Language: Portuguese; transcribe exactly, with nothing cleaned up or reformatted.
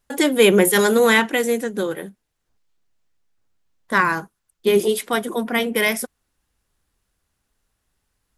na T V, mas ela não é apresentadora. Tá. E a gente pode comprar ingresso.